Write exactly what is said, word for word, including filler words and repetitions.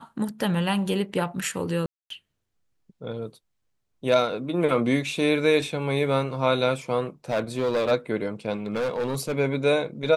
muhtemelen gelip yapmış oluyor. Evet. Ya bilmiyorum, büyük şehirde yaşamayı ben hala şu an tercih olarak görüyorum kendime. Onun sebebi de biraz